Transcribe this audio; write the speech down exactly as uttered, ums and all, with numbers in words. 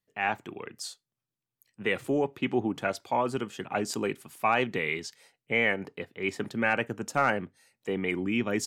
afterwards. Therefore, people who test positive should isolate for five days, and if asymptomatic at the time, they may leave isolation